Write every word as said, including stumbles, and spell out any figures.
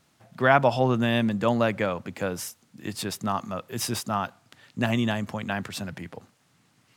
grab a hold of them and don't let go, because it's just not, it's just not ninety-nine point nine percent of people.